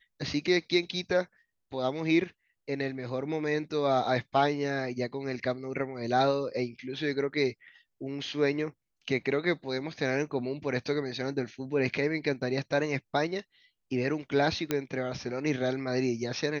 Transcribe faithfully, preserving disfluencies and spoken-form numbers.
Así que quien quita podamos ir en el mejor momento a, a España, ya con el Camp Nou remodelado, e incluso yo creo que un sueño que creo que podemos tener en común por esto que mencionas del fútbol, es que a mí me encantaría estar en España y ver un clásico entre Barcelona y Real Madrid, ya sea en